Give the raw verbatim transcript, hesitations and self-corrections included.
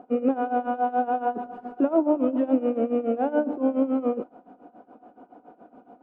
لهم جنات